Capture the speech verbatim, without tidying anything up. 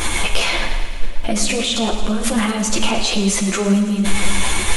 I stretched out both my hands to catch his and draw him in.